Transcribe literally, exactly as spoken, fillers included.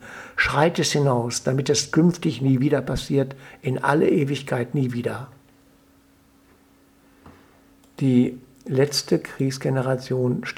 Schreit es hinaus, damit es künftig nie wieder passiert, in alle Ewigkeit nie wieder. Die letzte Kriegsgeneration